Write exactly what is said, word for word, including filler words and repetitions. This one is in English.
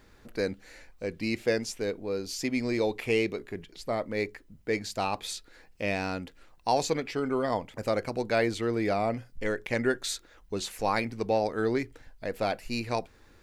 And a defense that was seemingly okay but could just not make big stops. And all of a sudden it turned around. I thought a couple guys early on, Eric Kendricks was flying to the ball early. I thought he helped